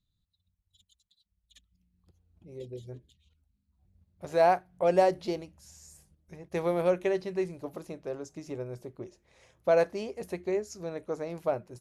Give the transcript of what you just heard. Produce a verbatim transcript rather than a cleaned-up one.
Y entonces, o sea, hola Genix. Te fue mejor que el ochenta y cinco por ciento de los que hicieron este quiz. Para ti, este quiz fue una cosa de infantes.